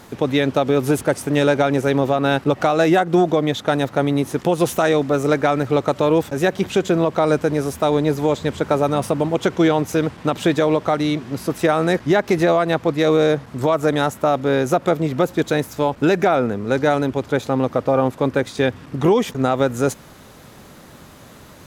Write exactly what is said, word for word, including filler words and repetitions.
podjęto, aby odzyskać te nielegalnie zajmowane lokale. Jak długo mieszkania w kamienicy pozostają bez legalnych lokatorów? Z jakich przyczyn lokale te nie zostały niezwłocznie przekazane osobom oczekującym na przydział lokali socjalnych? Jakie działania podjęły władze miasta, aby zapewnić bezpieczeństwo legalnym, legalnym podkreślam, lokatorom w kontekście gróźb nawet ze